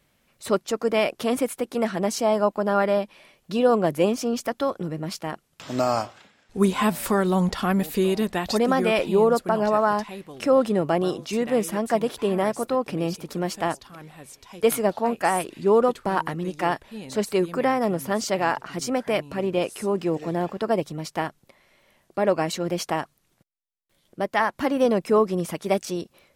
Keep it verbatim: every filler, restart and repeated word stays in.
率直で建設的な話し合いが行われ、議論が前進したと述べました。これまでヨーロッパ側は協議の場に十分参加できていないことを懸念してきました。ですが今回、ヨーロッパ、アメリカ、そしてウクライナのさん者が初めてパリで協議を行うことができました。バロ外相でした。またパリでの協議に先立ち、